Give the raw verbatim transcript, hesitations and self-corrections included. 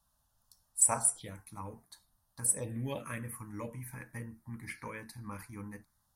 Saskia glaubt, dass er nur eine von Lobbyverbänden gesteuerte Marionette